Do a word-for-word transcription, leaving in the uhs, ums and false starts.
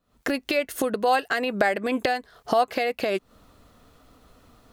cricket, football आनी badminton हो खेळ खेळ